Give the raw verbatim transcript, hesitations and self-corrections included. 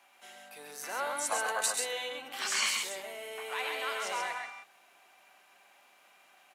It's not the person.